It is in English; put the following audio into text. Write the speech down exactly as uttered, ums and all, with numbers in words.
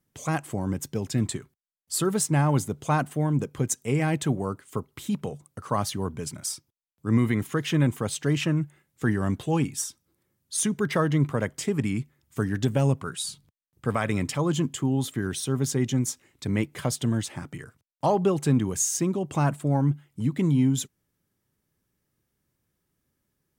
platform it's built into. ServiceNow is the platform that puts A I to work for people across your business, removing friction and frustration for your employees, supercharging productivity for your developers, providing intelligent tools for your service agents to make customers happier, all built into a single platform you can use.